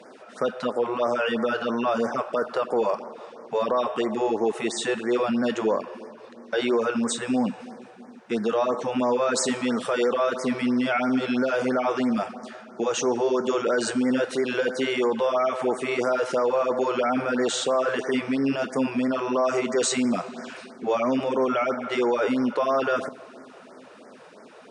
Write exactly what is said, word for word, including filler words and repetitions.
فاتقوا الله عباد الله حق التقوى وراقبوه في السر والنجوى. أيها المسلمون، إدراك مواسم الخيرات من نعم الله العظيمة وشهود الأزمنة التي يضاعف فيها ثواب العمل الصالح منة من الله جسيمة، وعمر العبد وإن طال